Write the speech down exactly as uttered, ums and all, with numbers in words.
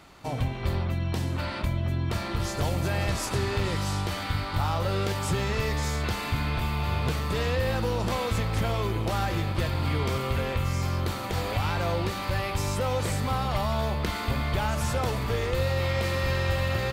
Stones and sticks, politics. The devil holds your coat while you're getting your licks. Why do we think so small when God's so big?